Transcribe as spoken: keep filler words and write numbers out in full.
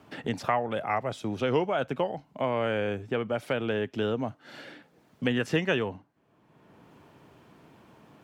en travl arbejdsuge. Så jeg håber, at det går, og øh, jeg vil i hvert fald øh, glæde mig. Men jeg tænker jo,